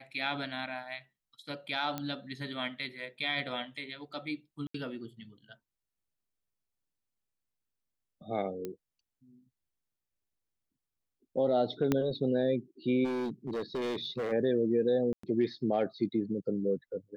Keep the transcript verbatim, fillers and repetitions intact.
क्या बना रहा है, उसका क्या मतलब डिसएडवांटेज है, क्या एडवांटेज है, वो कभी खुल के कभी कुछ नहीं बोलता। हाँ। और आजकल मैंने सुना है कि जैसे शहर वगैरह हैं उनको भी स्मार्ट सिटीज में कन्वर्ट कर रहे